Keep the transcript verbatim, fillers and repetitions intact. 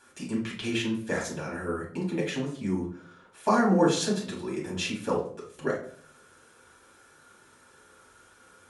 the imputation fastened on her in connection with you far more sensitively than she felt the threat.